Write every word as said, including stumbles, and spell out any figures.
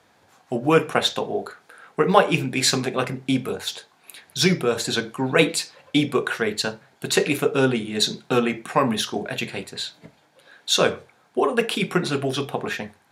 or WordPress dot org, or it might even be something like an eBurst. ZooBurst is a great ebook creator, particularly for early years and early primary school educators. So, what are the key principles of publishing?